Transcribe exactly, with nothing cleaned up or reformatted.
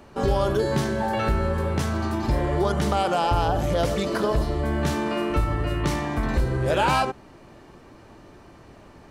Wonder what might I have become? And I